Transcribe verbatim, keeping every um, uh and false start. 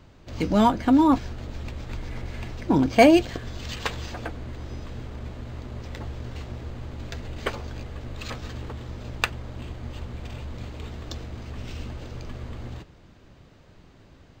It won't come off. Come on, tape.